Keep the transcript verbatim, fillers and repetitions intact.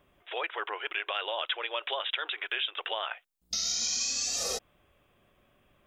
Void where prohibited by law. twenty-one plus. Terms and conditions apply.